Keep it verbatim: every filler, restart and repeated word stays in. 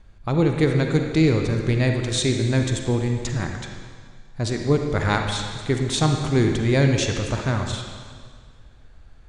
I would have given a good deal to have been able to see the notice board intact, as it would, perhaps, have given some clue to the ownership of the house.